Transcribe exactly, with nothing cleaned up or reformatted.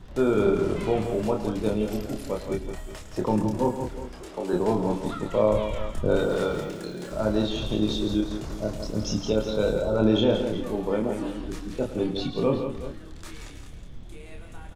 Euh, bon, pour moi, c'est le dernier recours, parce que c'est comme le drogue, comme des drogues, donc il ne faut pas euh, aller chez, chez un, un psychiatre à la légère, il faut vraiment un psychiatre et un psychologue.